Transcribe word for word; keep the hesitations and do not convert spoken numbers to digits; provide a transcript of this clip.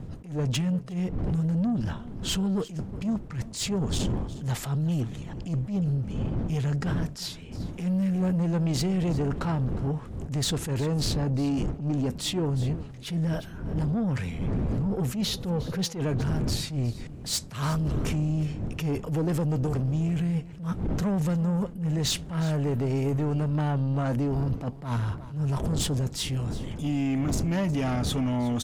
La gente non ha nulla, solo il più prezioso, la famiglia, i bimbi, i ragazzi. E nella, nella miseria del campo, di sofferenza, di umiliazione, c'è la, l'amore. No? Ho visto questi ragazzi stanchi, che volevano dormire, ma trovano nelle spalle di, di una mamma, di un papà, no? La consolazione. I mass media sono